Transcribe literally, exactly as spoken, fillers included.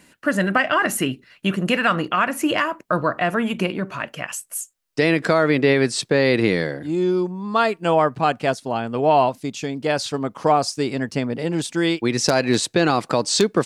presented by Odyssey. You can get it on the Odyssey app or wherever you get your podcasts. Dana Carvey and David Spade here. You might know our podcast Fly on the Wall, featuring guests from across the entertainment industry. We decided to do a spinoff called Super